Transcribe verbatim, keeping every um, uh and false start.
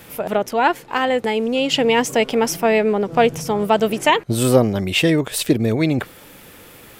Wrocław, ale najmniejsze miasto, jakie ma swoje Monopoly, to są Wadowice. Zuzanna Misiejuk z firmy Winning